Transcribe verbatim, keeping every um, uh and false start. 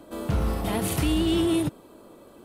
I feel